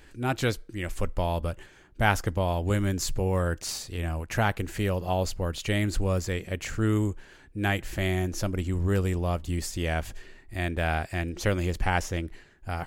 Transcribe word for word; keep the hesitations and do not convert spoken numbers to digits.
not just, you know, football, but basketball, women's sports, you know, track and field, all sports. James was a, a true Knight fan, somebody who really loved U C F, and uh, and certainly his passing uh,